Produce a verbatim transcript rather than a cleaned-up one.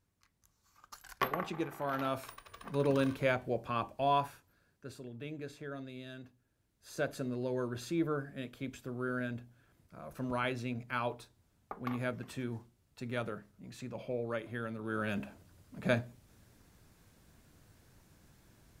But once you get it far enough, the little end cap will pop off. This little dingus here on the end sets in the lower receiver, and it keeps the rear end uh, from rising out when you have the two together. You can see the hole right here in the rear end. Okay.